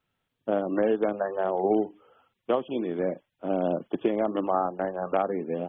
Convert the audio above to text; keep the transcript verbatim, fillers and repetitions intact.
အမေရိကန်နိုင်ငံကိုရောက်ရှိနေတဲ့အဲတချိန်ကမြန်မာနိုင်ငံသားတွေလည်း